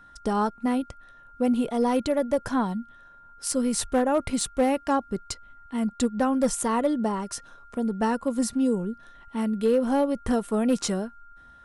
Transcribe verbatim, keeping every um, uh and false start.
dark night, when he alighted at the khan, so he spread out his prayer carpet and took down the saddle bags from the back of his mule and gave her with her furniture.